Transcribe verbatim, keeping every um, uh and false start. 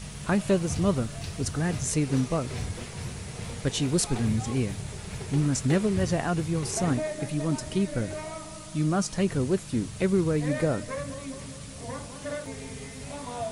Highfeather's mother was glad to see them both, but she whispered in his ear, "You must never let her out of your sight if you want to keep her. You must take her with you everywhere you go."